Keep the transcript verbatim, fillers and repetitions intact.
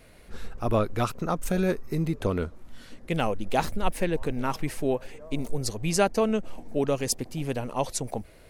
Aber Gartenabfälle in die Tonne. Genau, die Gartenabfälle können nach wie vor in unsere Bisa-Tonne oder respektive dann auch zum Kompost